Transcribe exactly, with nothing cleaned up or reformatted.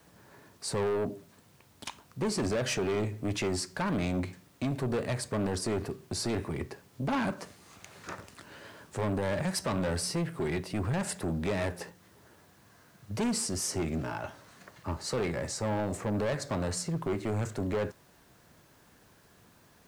So this is actually which is coming into the expander circuit, but from the expander circuit you have to get this signal. Oh, sorry guys, so from the expander circuit you have to get